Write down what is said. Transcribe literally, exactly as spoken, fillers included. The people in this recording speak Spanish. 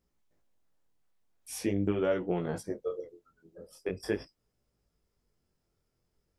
Sin duda alguna, sin duda alguna. Entonces,